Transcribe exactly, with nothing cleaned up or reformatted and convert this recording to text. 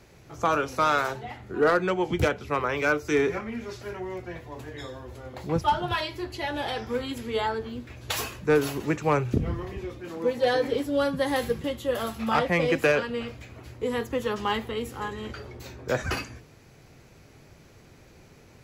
I saw the sign. You already know what we got this from. I ain't gotta say it. Let me use a spin the wheel thing for a video. What's Follow my YouTube channel at Breeze Reality. That's which one? Breeze Reality. It's one that has a picture of my I can't face get that. on it. It has a picture of my face on it.